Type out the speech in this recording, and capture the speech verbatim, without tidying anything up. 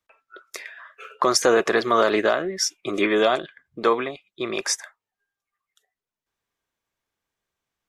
Consta de tres modalidades: individual, doble y mixta.